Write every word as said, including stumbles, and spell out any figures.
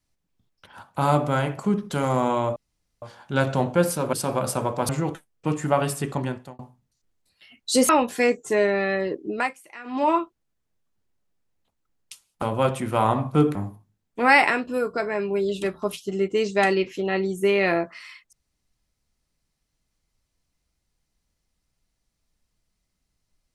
Ah ben écoute, euh, la tempête, ça va, ça va, ça va passer un jour. Toi, tu vas rester combien de temps? J'ai ça en fait, euh, max un mois. Ça va, tu vas un peu. Ouais, un peu quand même, oui. Je vais profiter de l'été, je vais aller finaliser. euh,